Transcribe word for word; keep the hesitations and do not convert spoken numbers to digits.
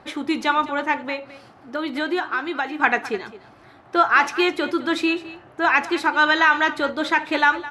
সুতির জামা পরে থাকবে। তো যদিও আমি বাজি ফাটাচ্ছি না। তো আজকে চতুর্দশী, তো আজকে সকালবেলা আমরা চোদ্দো শাক খেলাম,